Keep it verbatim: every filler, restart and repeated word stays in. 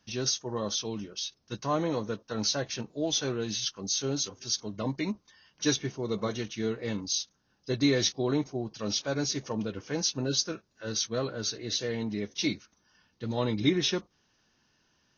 just for our soldiers. The timing of that transaction also raises concerns of fiscal dumping just before the budget year ends. The D A is calling for transparency from the Defence Minister as well as the S A N D F Chief, demanding leadership